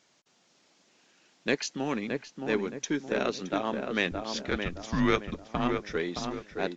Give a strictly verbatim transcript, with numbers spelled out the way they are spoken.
Next morning, Next morning there were two thousand armed men scattered throughout the palm trees at